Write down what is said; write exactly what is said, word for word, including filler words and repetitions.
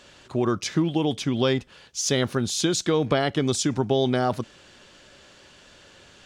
quarter too little too late. San Francisco back in the Super Bowl now for